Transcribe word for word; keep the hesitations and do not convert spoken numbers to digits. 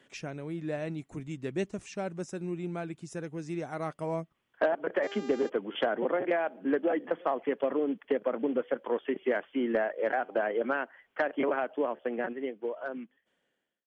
کشانەوەی لایەنی کوردی دەبێتە فشار بەسەر نورین مالکی سەرۆک وەزیری عێراقەوە؟ بەتاکید دەبێتە گوشار و ڕەنگە لە دوای دە ساڵ تێپەڕون تێپەڕبوون بەسەر پرۆسی سیاسی لە عێراقدا ئێمە کاتی ئەوە هاتووە هەڵسەنگاندنێک بۆ ئەم